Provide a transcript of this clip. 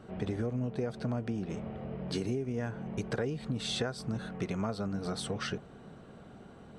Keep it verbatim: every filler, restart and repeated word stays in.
перевернутые автомобили, деревья и троих несчастных, перемазанных засохшей